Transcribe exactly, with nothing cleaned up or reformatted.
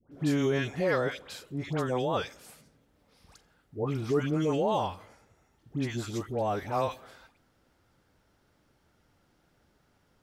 to inherit eternal life. What is written in the law? Jesus replied, how